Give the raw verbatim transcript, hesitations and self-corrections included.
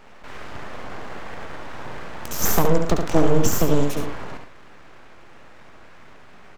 Самый тупой на свете.